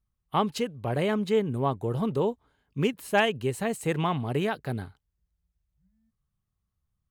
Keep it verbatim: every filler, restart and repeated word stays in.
ᱟᱢ ᱪᱮᱫ ᱵᱟᱰᱟᱭᱟᱢ ᱡᱮ ᱱᱚᱶᱟ ᱜᱚᱲᱦᱚᱱ ᱫᱚ ᱢᱤᱫ ᱥᱟᱭ ᱜᱮᱥᱟᱭ ᱥᱮᱨᱢᱟ ᱢᱟᱨᱮᱭᱟᱜ ᱠᱟᱱᱟ ?